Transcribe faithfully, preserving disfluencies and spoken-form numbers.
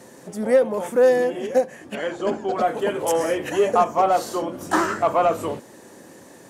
Tu es mon frère. Raison pour laquelle on revient avant la sortie, avant la sortie.